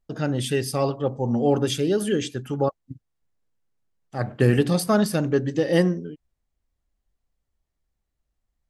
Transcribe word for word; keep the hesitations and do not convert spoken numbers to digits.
Hani şey sağlık raporunu orada şey yazıyor işte Tuğba. Ha, devlet hastanesi hani bir de en